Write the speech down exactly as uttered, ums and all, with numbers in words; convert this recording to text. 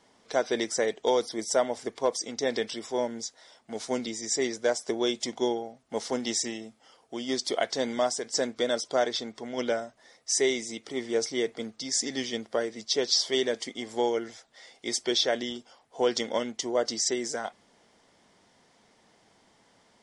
Catholics are at odds with some of the Pope's intended reforms. Mufundisi says that's the way to go. Mufundisi, who used to attend Mass at Saint Bernard's Parish in Pumula, says he previously had been disillusioned by the Church's failure to evolve, especially holding on to what he says are